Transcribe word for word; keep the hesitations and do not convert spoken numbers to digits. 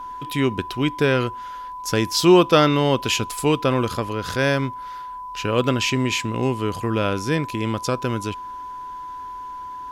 ביוטיוב, בטוויטר, צייצו אותנו, תשתפו אותנו לחבריכם, כשעוד אנשים ישמעו ויוכלו להאזין, כי אם מצאתם את זה